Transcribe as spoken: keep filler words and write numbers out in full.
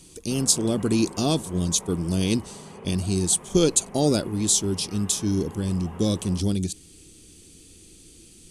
and celebrity of Lunsford Lane, and he has put all that research into a brand new book. And joining us